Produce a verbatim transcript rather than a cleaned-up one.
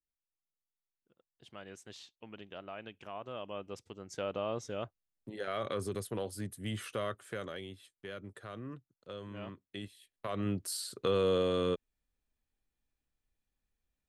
Ich meine jetzt nicht unbedingt alleine gerade, aber das Potenzial da ist, ja. Ja, also dass man auch sieht, wie stark Fern eigentlich werden kann. Ja. Ähm, ich fand, äh,